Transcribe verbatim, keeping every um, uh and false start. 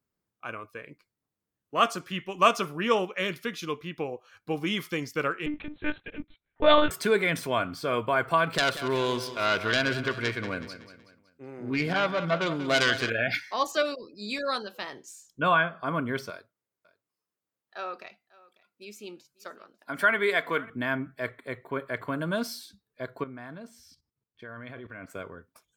I don't think. Lots of people, lots of real and fictional people believe things that are inconsistent. Well, it's two against one. So by podcast rules, uh, Jordana's interpretation wins. Mm. We have another letter today. Also, you're on the fence. No, I, I'm on your side. Oh, okay. Oh, okay. You seemed sort of on the fence. I'm trying to be equinam, equi, equi, equanimous, equimanous. Jeremy, how do you pronounce that word?